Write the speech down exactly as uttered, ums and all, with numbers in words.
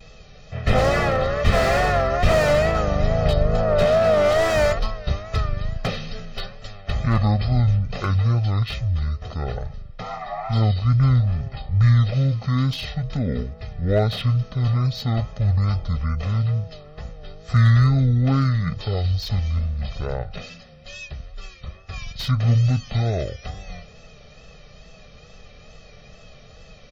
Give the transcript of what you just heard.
여러분 안녕하십니까? 여기는 미국의 수도 워싱턴에서 보내드리는 브이오에이 방송입니다. 지금부터